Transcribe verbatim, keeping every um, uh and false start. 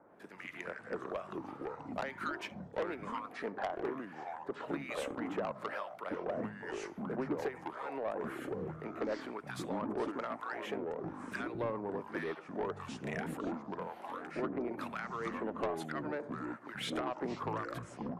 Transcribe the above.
to the media as well. I encourage any impacted to please reach out for help right away. If we can save one life in connection with this law enforcement operation, that alone will have made worth the effort. Working in collaboration across government, we're stopping corrupt